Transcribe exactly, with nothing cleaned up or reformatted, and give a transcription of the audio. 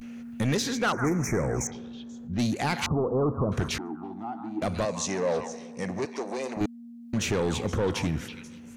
And this is not wind chills. The actual air temperature will not be above zero, and with the wind, wind chills approaching